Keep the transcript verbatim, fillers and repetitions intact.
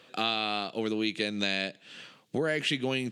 uh, over the weekend that we're actually going